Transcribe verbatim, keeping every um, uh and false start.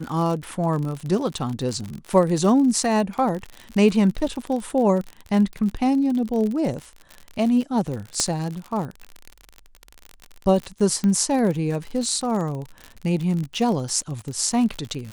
an odd form of dilettantism, for his own sad heart made him pitiful for and companionable with any other sad heart. But the sincerity of his sorrow made him jealous of the sanctity